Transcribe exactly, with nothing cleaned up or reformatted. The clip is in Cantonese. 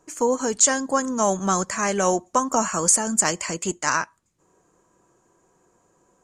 師傅去將軍澳茂泰路幫個後生仔睇跌打